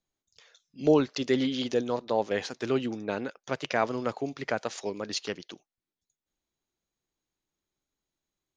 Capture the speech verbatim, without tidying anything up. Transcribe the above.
Molti degli Yi del nord-ovest dello Yunnan praticavano una complicata forma di schiavitù.